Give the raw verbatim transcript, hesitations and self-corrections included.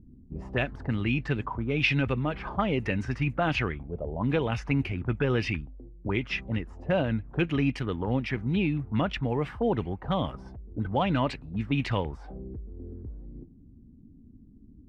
Steps can lead to the creation of a much higher density battery with a longer lasting capability, which, in its turn, could lead to the launch of new, much more affordable cars. And why not e V TOLs?